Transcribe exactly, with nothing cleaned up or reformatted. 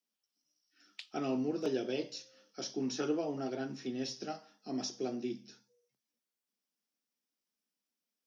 En el mur de llebeig es conserva una gran finestra amb esplandit.